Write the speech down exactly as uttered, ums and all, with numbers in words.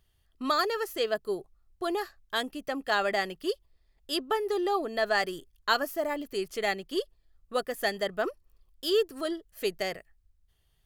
మానవ సేవకు పునః అంకితం కావడానికి, ఇబ్బందుల్లో ఉన్నవారి అవసరాలు తీర్చడానికి ఒక సందర్భం ఈద్ ఉల్ ఫితర్.